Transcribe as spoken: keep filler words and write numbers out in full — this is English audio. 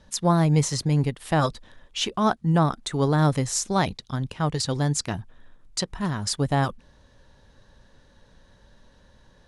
That's why Missus Mingott felt she ought not to allow this slight on Countess Olenska to pass without